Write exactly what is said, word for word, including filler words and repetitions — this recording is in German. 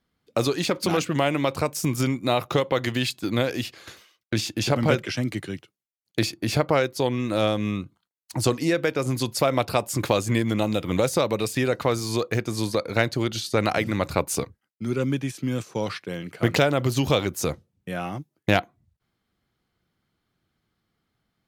Also ich habe zum Nein. Beispiel, meine Matratzen sind nach Körpergewicht, ne, ich, ich, ich habe halt Geschenk gekriegt. Ich, ich habe halt so ein, ähm, so ein Ehebett, da sind so zwei Matratzen quasi nebeneinander drin, weißt du, aber dass jeder quasi so, hätte so rein theoretisch seine eigene Matratze. Nur damit ich es mir vorstellen kann. Mit kleiner Besucherritze. Ja. Ja.